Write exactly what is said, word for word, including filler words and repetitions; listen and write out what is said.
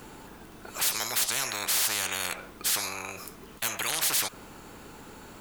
alltså man måste ändå se det som en bra säsong.